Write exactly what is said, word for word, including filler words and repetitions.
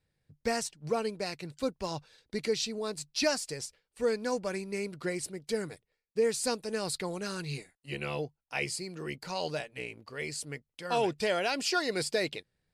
Best running back in football because she wants justice for a nobody named Grace McDermott. There's something else going on here. You know, I seem to recall that name, Grace McDermott. Oh, Taryn, I'm sure you're mistaken.